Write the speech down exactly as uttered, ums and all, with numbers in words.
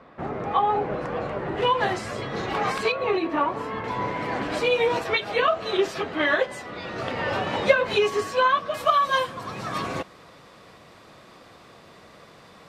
Oh, jongens, zien jullie dat? Zien jullie wat er met Jokie is gebeurd? Jokie is in slaap gevallen.